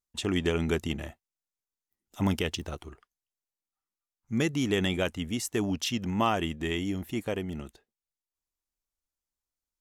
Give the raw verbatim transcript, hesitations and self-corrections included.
celui de lângă tine. Am încheiat citatul. Mediile negativiste ucid mari idei în fiecare minut.